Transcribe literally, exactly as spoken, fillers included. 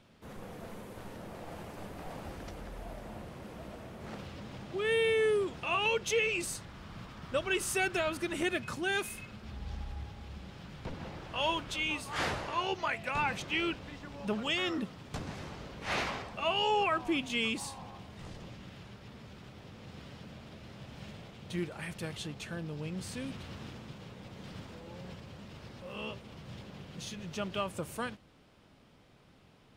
Woo! Oh, jeez! Nobody said that I was gonna hit a cliff! Oh, jeez! Oh my gosh, dude! The wind! Oh, R P Gs! Dude, I have to actually turn the wingsuit? Uh, I should have jumped off the front.